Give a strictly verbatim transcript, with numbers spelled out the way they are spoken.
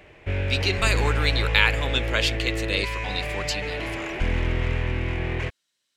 Begin by ordering your at-home impression kit today for only fourteen ninety-five dollars.